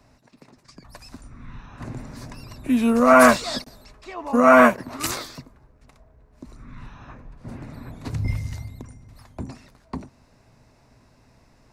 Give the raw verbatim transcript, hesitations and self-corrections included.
He's a rat! Rat!